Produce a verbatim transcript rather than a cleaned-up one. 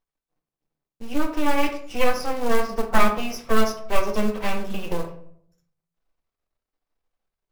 Euclide Chiasson was the party's first president and leader.